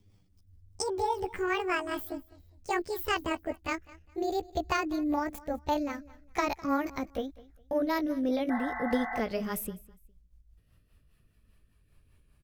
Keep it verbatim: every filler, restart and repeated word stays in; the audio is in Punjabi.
ਇਹ ਦਿਲ ਦਿਖਾਉਣ ਵਾਲਾ ਸੀ, ਕਿਉਂਕਿ ਸਾਡਾ ਕੁੱਤਾ ਮੇਰੇ ਪਿਤਾ ਦੀ ਮੌਤ ਤੋਂ ਪਹਿਲਾਂ ਘਰ ਆਉਣ ਅਤੇ ਉਹਨਾਂ ਨੂੰ ਮਿਲਣ ਦੀ ਉਡੀਕ ਕਰ ਰਿਹਾ ਸੀ।